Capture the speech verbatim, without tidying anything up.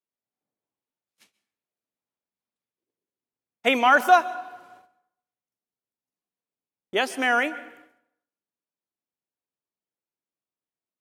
Hey, Martha? Yes, Mary?